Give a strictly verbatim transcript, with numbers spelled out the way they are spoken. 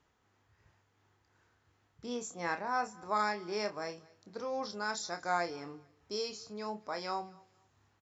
песня раз два левой дружно шагаем песню поем